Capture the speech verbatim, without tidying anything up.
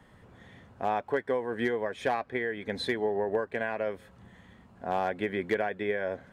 Uh, quick overview of our shop here. You can see where we're working out of. Uh, give you a good idea